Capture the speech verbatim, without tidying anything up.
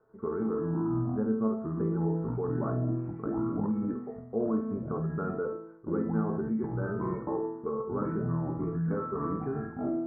forever, then it's not a sustainable support line. Like, we always need to understand that right now the biggest enemy of uh, Russians in Kherson region